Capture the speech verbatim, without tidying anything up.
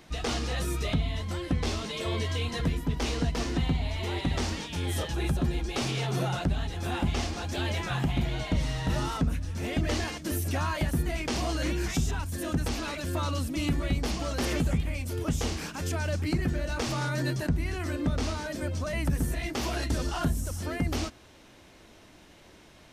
to understand. You're the only thing that makes me feel like a man. So please don't leave me here with my gun in my hand, my gun in my hand. I'm aiming at the sky, I stay pulling shots till this cloud that follows me rains bullets. Cause the pain's pushing, I try to beat it, but I find that the theater in my mind replays the same footage of us, the frames.